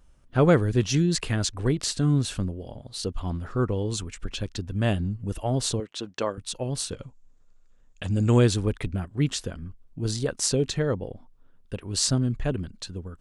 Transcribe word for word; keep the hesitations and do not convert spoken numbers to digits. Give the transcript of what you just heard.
However, the Jews cast great stones from the walls upon the hurdles which protected the men, with all sorts of darts also. And the noise of what could not reach them was yet so terrible that it was some impediment to the work